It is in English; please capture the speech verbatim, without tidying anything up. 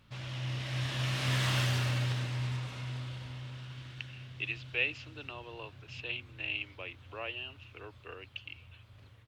It is based on the novel of the same name by Bryan Fairbergh.